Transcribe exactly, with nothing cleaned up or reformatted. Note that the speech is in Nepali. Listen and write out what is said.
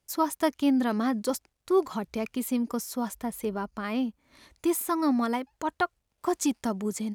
स्वास्थ्य केन्द्रमा जस्तो घटिया किसिमको स्वास्थ्य सेवा पाएँ त्यससँग मलाई पटक्क चित्त बुझेन।